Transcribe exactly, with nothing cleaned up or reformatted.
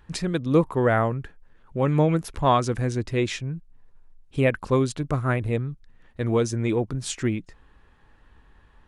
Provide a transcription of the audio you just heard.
timid look around, one moment's pause of hesitation. He had closed it behind him and was in the open street.